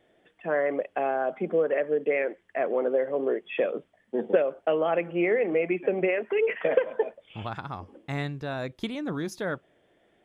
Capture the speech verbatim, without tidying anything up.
time uh, people had ever danced at one of their Home Roots shows. So a lot of gear and maybe some dancing. Wow. And uh, Kitty and the Rooster